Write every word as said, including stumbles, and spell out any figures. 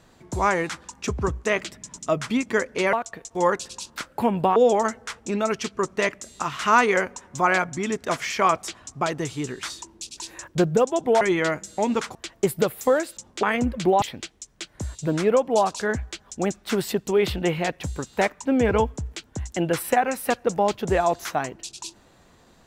required to protect a bigger airport or in order to protect a higher variability of shots by the hitters. The double barrier on the court is the first blind block. The middle blocker went to a situation they had to protect the middle, and the setter set the ball to the outside.